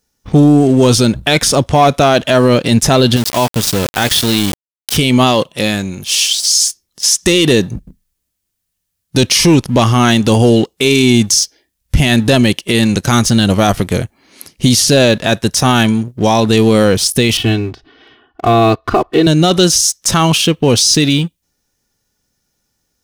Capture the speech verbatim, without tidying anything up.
who was an ex-apartheid era intelligence officer, actually came out and sh stated the truth behind the whole AIDS pandemic in the continent of Africa. He said at the time, while they were stationed uh, in another township or city